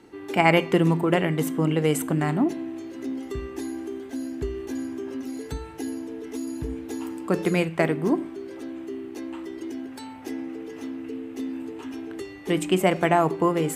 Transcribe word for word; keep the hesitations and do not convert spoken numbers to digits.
Carrot తురుము కూడా రెండు స్పూన్లు వేసుకున్నాను. కొత్తిమీర తరుగు, రుచికి సరిపడా ఉప్పు వేసి